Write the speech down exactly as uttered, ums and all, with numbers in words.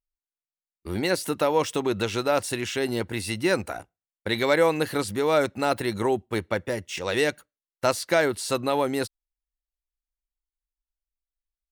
Вместо того, чтобы дожидаться решения президента, приговоренных разбивают на три группы по пять человек, таскают с одного места